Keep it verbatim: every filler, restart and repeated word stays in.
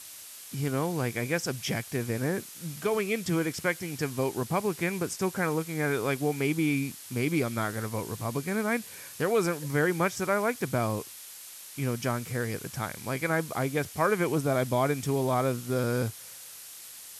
you know, like, I guess objective in it. Going into it expecting to vote Republican, but still kind of looking at it like, well, maybe maybe I'm not going to vote Republican. And I there wasn't very much that I liked about, you know, John Kerry at the time. Like, and I I guess part of it was that I bought into a lot of the